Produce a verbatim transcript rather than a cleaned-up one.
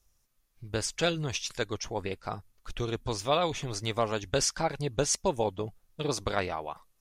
"Bezczelność tego człowieka, który pozwalał się znieważać bezkarnie bez powodu, rozbrajała."